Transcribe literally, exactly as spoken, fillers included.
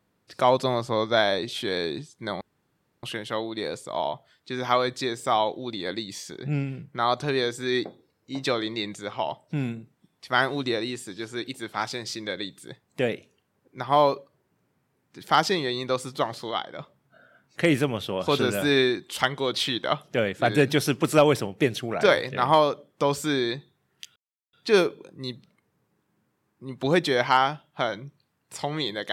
高中的时候在学那种选修物理的时候，就是他会介绍物理的历史，嗯，然后特别是一九零零之后，嗯，反正物理的历史就是一直发现新的粒子，对，然后发现原因都是撞出来的，可以这么说，或者是穿过去的，对，反正就是不知道为什么变出来的，对，对，然后都是就你你不会觉得他很聪明的感觉。